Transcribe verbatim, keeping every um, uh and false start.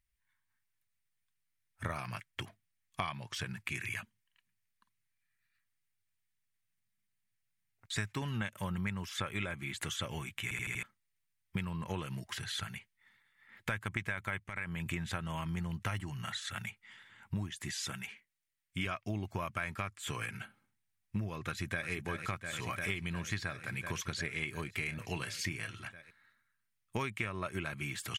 Raamattu, Aamoksen kirja. Se tunne on minussa yläviistossa oikea, minun olemuksessani, taikka pitää kai paremminkin sanoa minun tajunnassani, muistissani, ja ulkoapäin katsoen. Muualta sitä ei voi katsoa, ei minun sisältäni, koska se ei oikein ole siellä. Oikealla yläviistossa.